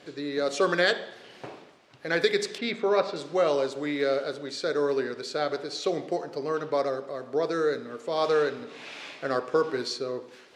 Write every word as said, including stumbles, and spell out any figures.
the uh, sermonette. And I think it's key for us as well, as we uh, as we said earlier. The Sabbath is so important to learn about our, our brother and our Father and and our purpose. So